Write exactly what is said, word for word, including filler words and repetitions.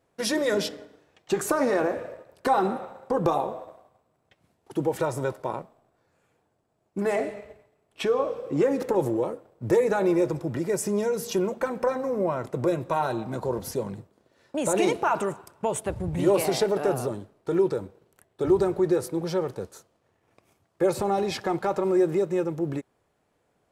Dyshimi është që kësa here kanë përballë, këtu po flasën vetë parë, ne që jemi të provuar, deri tani në jetën publike, si njerëz që nuk kanë pranuar të bëhen palë me korrupsionin. Mi, s'keni patur poste publike? Jo, s'është e vërtet, zonjë. Të lutem. Të lutem kujdes, nuk është e vërtet. Personalisht kam katërmbëdhjetë vjet në jetën publike.